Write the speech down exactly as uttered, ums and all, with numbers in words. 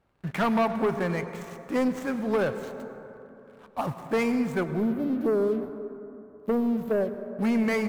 come up with an extensive list of things that we will do, things that we may